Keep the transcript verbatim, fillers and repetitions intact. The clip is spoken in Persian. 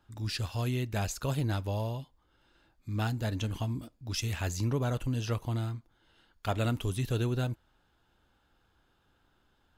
گوشه های دستگاه نوا، من در اینجا میخوام گوشه حزین رو براتون اجرا کنم. قبلا هم توضیح داده بودم